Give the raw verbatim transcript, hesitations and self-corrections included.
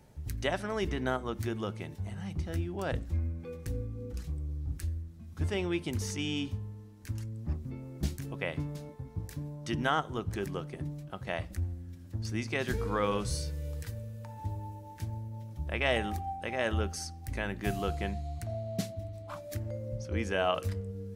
Definitely did not look good looking. And I tell you what, good thing we can see. Okay. Did not look good looking. Okay. So these guys are gross. That guy, that guy looks kind of good looking. So he's out.